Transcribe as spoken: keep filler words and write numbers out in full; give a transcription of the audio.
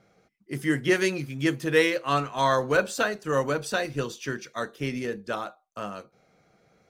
If you're giving, you can give today on our website, through our website, hills church arcadia dot